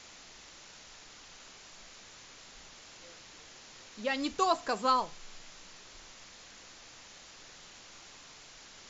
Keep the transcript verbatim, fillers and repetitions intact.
Я не то сказал!